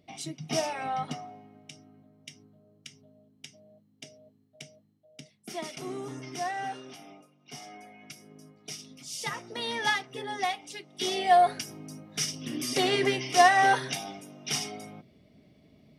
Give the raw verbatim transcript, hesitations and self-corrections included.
your girl said, ooh, girl, shock me like an electric eel, baby girl.